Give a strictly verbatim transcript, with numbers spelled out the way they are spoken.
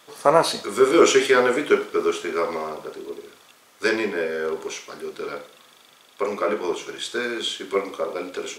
Θανάση. Βεβαίως, έχει ανεβεί το επίπεδο στη γάμα κατηγορία. Δεν είναι όπως παλιότερα. Υπάρχουν καλοί ποδοσφαιριστές, υπάρχουν καλύτερες